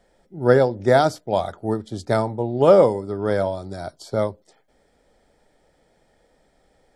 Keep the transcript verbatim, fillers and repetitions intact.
rail gas block, which is down below the rail on that. So